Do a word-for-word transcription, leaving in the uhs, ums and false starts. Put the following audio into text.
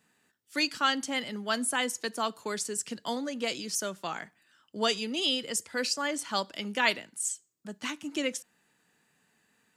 Free content and one-size-fits-all courses can only get you so far. What you need is personalized help and guidance, but that can get expensive.